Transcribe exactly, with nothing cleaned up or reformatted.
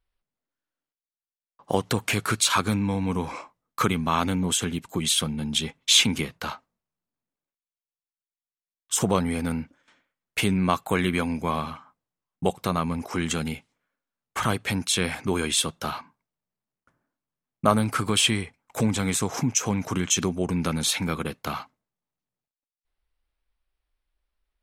어떻게 그 작은 몸으로 그리 많은 옷을 입고 있었는지 신기했다. 소반 위에는 빈 막걸리 병과 먹다 남은 굴전이 프라이팬째 놓여 있었다. 나는 그것이 공장에서 훔쳐온 굴일지도 모른다는 생각을 했다.